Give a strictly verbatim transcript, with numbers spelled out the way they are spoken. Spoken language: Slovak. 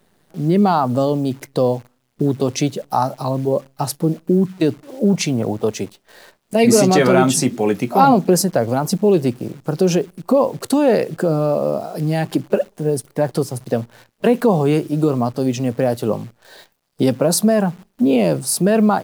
nemá veľmi kto útočiť a, alebo aspoň ú, účinne útočiť. Myslíte Matovič, v rámci politikov? Áno, presne tak, v rámci politiky. Pretože ko, kto je k, nejaký, pre, takto sa spýtam, pre koho je Igor Matovič nepriateľom? Je pre Smer? Nie, Smer má